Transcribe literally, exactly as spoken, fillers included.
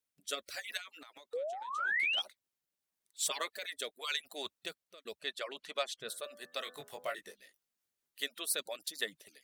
ଜଥାଇରାମ ନାମକ ଜଣେ ଚୌକିଦାର ସରକାରୀ ଜଗୁଆଳୀଙ୍କୁ ଉତ୍ତ୍ୟକ୍ତ ଲୋକେ ଜଳୁଥିବା ଷ୍ଟେସନ ଭିତରକୁ ଫୋପାଡ଼ି ଦେଲେ, କିନ୍ତୁ ସେ ବଞ୍ଚି ଯାଇଥିଲେ।